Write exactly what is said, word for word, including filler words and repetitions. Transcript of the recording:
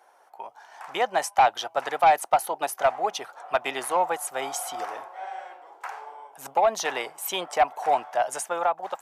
Бедность также подрывает способность рабочих мобилизовывать свои силы. С Бонджели Синтия Мхонта за свою работу